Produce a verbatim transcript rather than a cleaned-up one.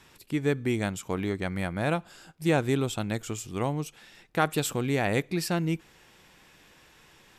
Εκεί δεν πήγαν σχολείο για μία μέρα, διαδήλωσαν έξω στους δρόμους, κάποια σχολεία έκλεισαν ή